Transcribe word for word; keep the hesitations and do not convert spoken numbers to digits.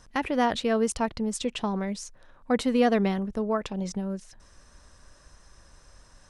After that, she always talked to Mister Chalmers, or to the other man with the wart on his nose.